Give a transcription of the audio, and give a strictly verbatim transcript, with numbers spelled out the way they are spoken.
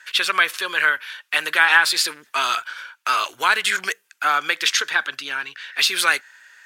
She had somebody filming her, and the guy asked, he said, uh, uh, why did you uh, make this trip happen, Deani? And she was like,